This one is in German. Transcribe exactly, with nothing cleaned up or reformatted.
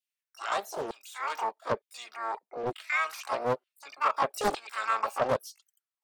Die einzelnen Pseudopeptide und Kernstränge sind über Peptide miteinander vernetzt.